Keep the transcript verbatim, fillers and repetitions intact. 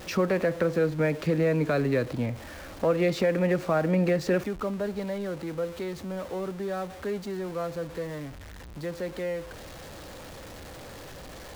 छोटे ट्रैक्टर से उसमें खलियाँ निकाली जाती हैं। और ये शेड में जो फार्मिंग है सिर्फ क्यूकम्बर की नहीं होती, बल्कि इसमें और भी आप कई चीज़ें उगा सकते हैं, जैसे कि